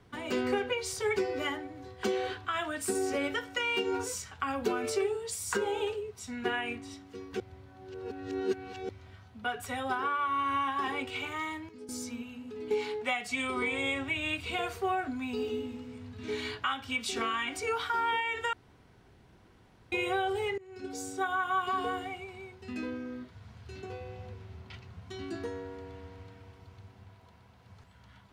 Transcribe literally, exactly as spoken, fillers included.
I could be certain then I would say the things I want to say tonight, but till I can see that you really care for me, I'll keep trying to hide the real inside.